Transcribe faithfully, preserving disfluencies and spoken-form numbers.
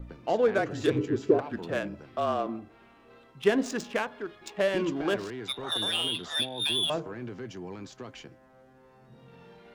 all the way back to Genesis chapter ten. Um, Genesis chapter ten lists... Each battery is broken down into small groups for individual instruction.